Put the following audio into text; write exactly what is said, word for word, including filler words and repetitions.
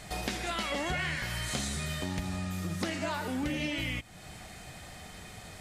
They got rats, they got weed,